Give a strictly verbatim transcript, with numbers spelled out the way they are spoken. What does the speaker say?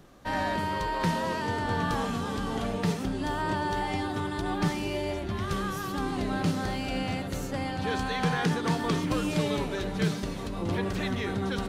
Just even as it almost hurts a little bit, just continue. Just